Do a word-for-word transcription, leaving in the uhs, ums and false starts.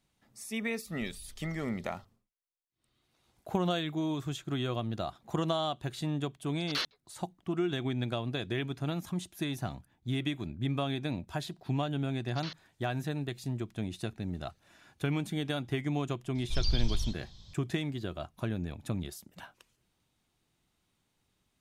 씨비에스 뉴스 김경우입니다. 코로나십구 소식으로 이어갑니다. 코로나 백신 접종이 속도를 내고 있는 가운데 내일부터는 삼십 세 이상, 예비군, 민방위 등 팔십구만여 명에 대한 얀센 백신 접종이 시작됩니다. 젊은 층에 대한 대규모 접종이 시작되는 것인데 조태임 기자가 관련 내용 정리했습니다.